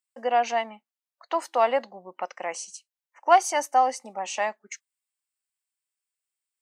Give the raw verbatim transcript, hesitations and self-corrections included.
за гаражами, кто в туалет губы подкрасить. В классе осталась небольшая кучка.